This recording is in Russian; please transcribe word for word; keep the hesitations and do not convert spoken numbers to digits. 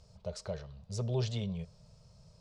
так скажем, заблуждению.